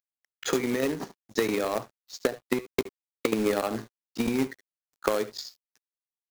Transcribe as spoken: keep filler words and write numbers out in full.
twymyn, deio, stepdir, eingion, dig, goets,